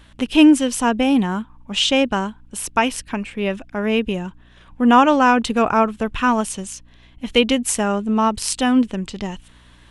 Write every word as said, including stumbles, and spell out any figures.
The kings of Sabena, or Sheba, the spice country of Arabia, were not allowed to go out of their palaces. If they did so, the mob stoned them to death.